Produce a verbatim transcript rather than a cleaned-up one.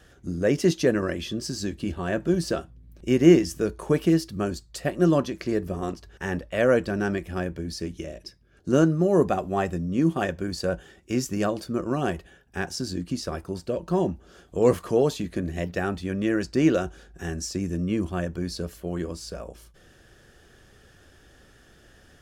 latest generation Suzuki Hayabusa. It is the quickest, most technologically advanced and aerodynamic Hayabusa yet. Learn more about why the new Hayabusa is the ultimate ride at suzuki cycles dot com. Or of course you can head down to your nearest dealer and see the new Hayabusa for yourself.